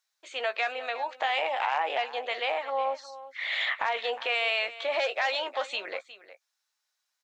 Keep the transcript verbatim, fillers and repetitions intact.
sino que a mí me gusta es, ay, alguien de lejos, alguien que, que alguien imposible.